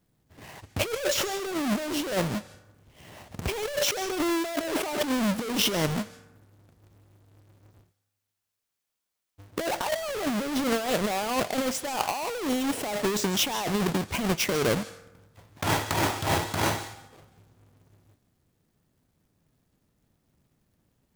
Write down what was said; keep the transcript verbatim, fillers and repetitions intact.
Penetrating vision. Penetrating motherfucking vision. But I have a vision right now, and it's that all of you fuckers in chat need to be penetrated.